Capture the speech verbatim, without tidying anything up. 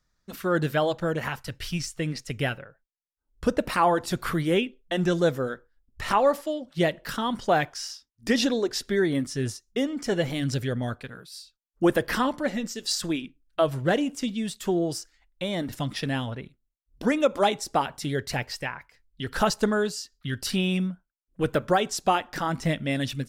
for a developer to have to piece things together. Put the power to create and deliver powerful yet complex digital experiences into the hands of your marketers with a comprehensive suite of ready-to-use tools and functionality. Bring a bright spot to your tech stack, your customers, your team, with the BrightSpot Content Management